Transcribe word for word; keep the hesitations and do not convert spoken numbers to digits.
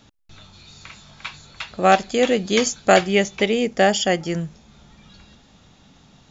квартира десять подъезд три этаж один